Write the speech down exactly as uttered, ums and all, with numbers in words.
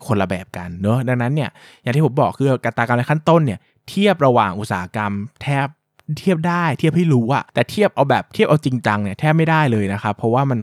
คนละแบบกันเนอะดังนั้นเนี่ยอย่างที่ผมบอกคืออัตรากำไรขั้นต้นเนี่ยเทียบระหว่างอุตสาหกรรมแทบเทียบได้เทียบให้รู้อะแต่เทียบเอาแบบเทียบเอาจริงจังเนี่ยแทบไม่ได้เลยนะครับเพราะว่ามัน